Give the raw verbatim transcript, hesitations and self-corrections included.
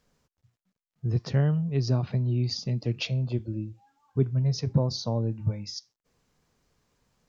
The term is often used interchangeably with municipal solid waste.